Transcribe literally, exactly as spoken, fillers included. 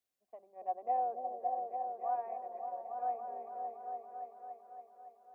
I'm sending you another note, another note, another note, another note, another note.